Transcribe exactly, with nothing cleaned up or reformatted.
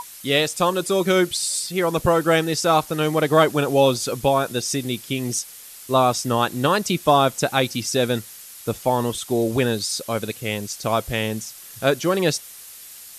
Yes, time to talk hoops here on the program this afternoon. What a great win it was by the Sydney Kings last night. ninety-five to eighty-seven, the final score, winners over the Cairns Taipans. Uh, joining us